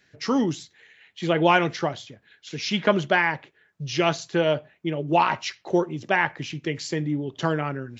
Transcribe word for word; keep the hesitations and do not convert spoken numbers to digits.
truce. She's like, well, I don't trust you. So she comes back just to, you know, watch Courtney's back because she thinks Cindy will turn on her and